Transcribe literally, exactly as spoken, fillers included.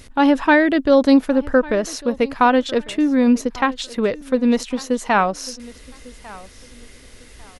I have hired a building for the purpose, with a cottage of two rooms attached to it for the mistress's house.